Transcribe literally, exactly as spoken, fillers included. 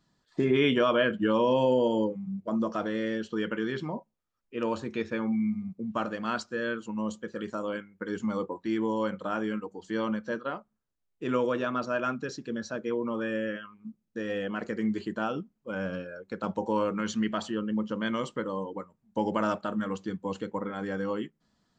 Sí, yo, a ver, yo cuando acabé estudié periodismo y luego sí que hice un, un par de másters, uno especializado en periodismo deportivo, en radio, en locución, etcétera. Y luego ya más adelante sí que me saqué uno de, de marketing digital, eh, que tampoco no es mi pasión ni mucho menos, pero bueno, un poco para adaptarme a los tiempos que corren a día de hoy.